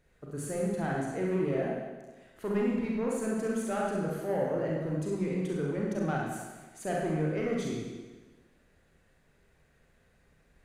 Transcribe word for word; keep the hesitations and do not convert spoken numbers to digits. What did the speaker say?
at the same times every year. For many people, symptoms start in the fall and continue into the winter months, sapping your energy.